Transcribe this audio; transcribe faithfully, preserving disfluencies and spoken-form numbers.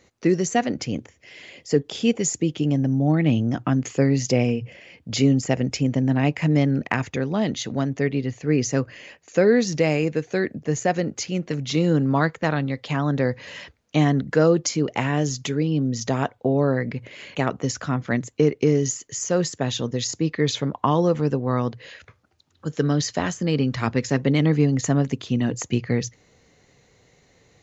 through the seventeenth. So Keith is speaking in the morning on Thursday, June seventeenth, and then I come in after lunch, one thirty to three. So Thursday, the third, the seventeenth of June, mark that on your calendar and go to as dreams dot org. Check out this conference. It is so special. There's speakers from all over the world with the most fascinating topics. I've been interviewing some of the keynote speakers.